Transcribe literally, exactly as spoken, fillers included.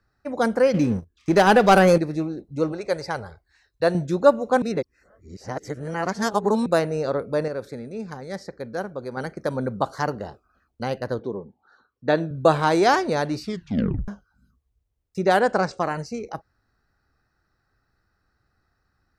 Ini bukan trading, tidak ada barang yang dijual belikan di sana, dan juga bukan bidai. Saat rasa kabur binary option ini hanya sekedar bagaimana kita menebak harga naik atau turun, dan bahayanya di situ tidak ada transparansi.